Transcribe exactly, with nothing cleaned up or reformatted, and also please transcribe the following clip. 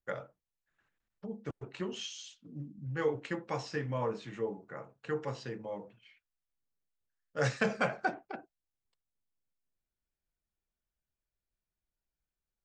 cara. Puta, o que eu, s- meu, o que eu passei mal nesse jogo, cara. O que eu passei mal, bicho.